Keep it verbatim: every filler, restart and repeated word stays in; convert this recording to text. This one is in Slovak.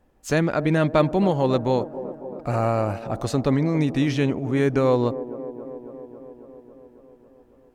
Chcem, aby nám Pán pomohol, lebo a, ako som to minulý týždeň uviedol,